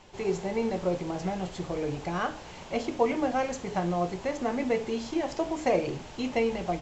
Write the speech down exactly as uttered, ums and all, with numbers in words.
της δεν είναι προετοιμασμένος ψυχολογικά, έχει πολύ μεγάλες πιθανότητες να μην πετύχει αυτό που θέλει. Είτε είναι